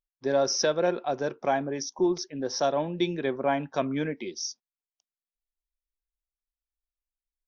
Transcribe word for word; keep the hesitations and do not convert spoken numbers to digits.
There are several other primary schools in the surrounding riverine communities.